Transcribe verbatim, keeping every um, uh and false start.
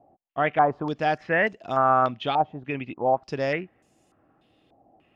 All right, guys. So with that said, um, Josh is going to be off today.